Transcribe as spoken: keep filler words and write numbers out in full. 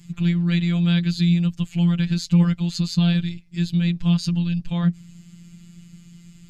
weekly radio magazine of the Florida Historical Society is made possible in part